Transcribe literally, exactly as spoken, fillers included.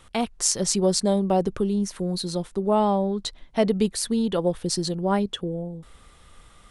X, as he was known by the police forces of the world, had a big suite of offices in Whitehall.